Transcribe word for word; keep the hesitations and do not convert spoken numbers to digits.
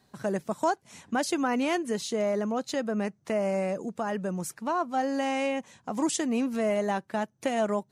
אך לפחות, מה שמעניין זה שלמרות שבאמת הוא פעל במוסקבה, אבל עברו שנים ולהקת רוק